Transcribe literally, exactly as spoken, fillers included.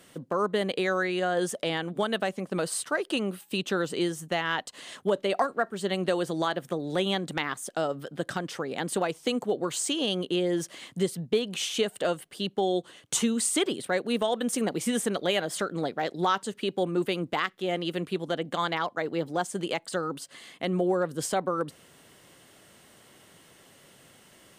suburban areas. And one of, I think, the most striking features is that what they aren't representing, though, is a lot of the land mass of the country. And so I think what we're seeing is this big shift of people to cities, right? We've all been seeing that. We see this in Atlanta, certainly, right? Lots of people moving back in, even people that had gone out, right? We have less of the exurbs and more of the suburbs.